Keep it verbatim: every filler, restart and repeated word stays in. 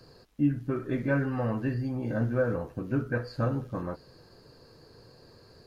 Il peut également désigner un duel entre deux personnes comme un